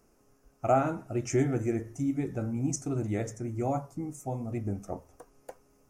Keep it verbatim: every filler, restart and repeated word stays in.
Rahn riceveva direttive dal ministro degli esteri Joachim von Ribbentrop.